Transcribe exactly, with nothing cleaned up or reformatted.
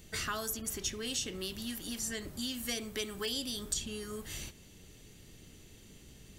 housing situation. Maybe you've even even been waiting to